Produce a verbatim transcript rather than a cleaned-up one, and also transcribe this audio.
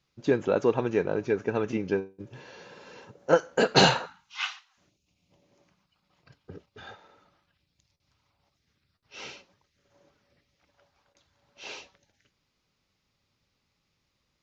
卷子来做他们简单的卷子，跟他们竞争。